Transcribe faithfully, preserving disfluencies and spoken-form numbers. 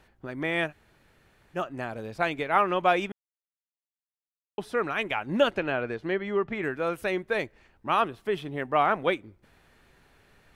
I'm like, man, nothing out of this. I ain't get. I don't know about even the sermon. I ain't got nothing out of this. Maybe you or Peter does the same thing. Bro, I'm just fishing here, bro. I'm waiting.